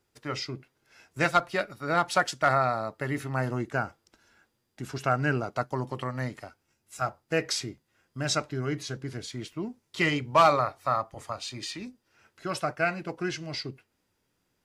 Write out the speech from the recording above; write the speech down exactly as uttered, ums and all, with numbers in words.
σουτ. Δεν θα, πια, δεν θα ψάξει τα περίφημα ηρωικά, τη φουστανέλα, τα κολοκοτρονέικα. Θα παίξει μέσα από τη ροή της επίθεσής του και η μπάλα θα αποφασίσει ποιος θα κάνει το κρίσιμο σουτ.